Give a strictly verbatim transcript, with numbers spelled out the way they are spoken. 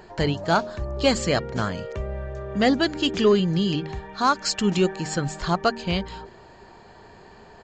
तरीका कैसे अपनाएं। मेलबर्न की क्लोई नील हाक स्टूडियो की संस्थापक हैं